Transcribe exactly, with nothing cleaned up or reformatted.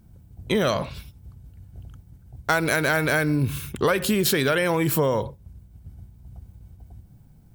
you know, and and and and like he said, that ain't only for